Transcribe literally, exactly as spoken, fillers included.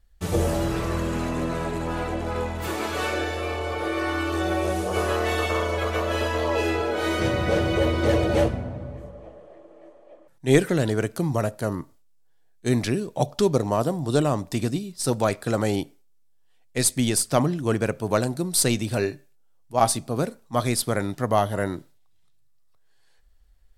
நேயர்கள் அனைவருக்கும் வணக்கம். இன்று அக்டோபர் மாதம் முதலாம் திகதி செவ்வாய்க்கிழமை. எஸ்பிஎஸ் தமிழ் ஒலிபரப்பு வழங்கும் செய்திகள். வாசிப்பவர் மகேஸ்வரன் பிரபாகரன்.